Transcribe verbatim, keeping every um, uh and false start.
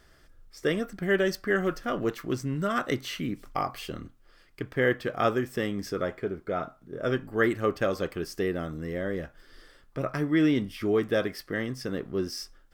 staying at the Paradise Pier Hotel, which was not a cheap option compared to other things that I could have got, other great hotels I could have stayed on in the area. But I really enjoyed that experience, and it was